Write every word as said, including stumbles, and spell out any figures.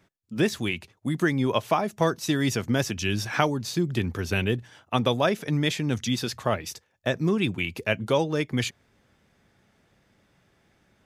This week, we bring you a five-part series of messages Howard Sugden presented on the life and mission of Jesus Christ at Moody Week at Gull Lake, Michigan.